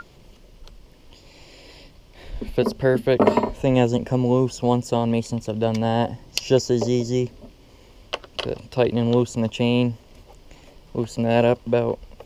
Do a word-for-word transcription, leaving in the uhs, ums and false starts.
Fits perfect. Thing hasn't come loose once on me since I've done that. It's just as easy to tighten and loosen the chain. Loosen that up about